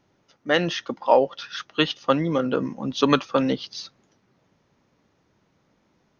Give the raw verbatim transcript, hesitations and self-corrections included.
Mensch gebraucht spricht von niemandem und somit von nichts.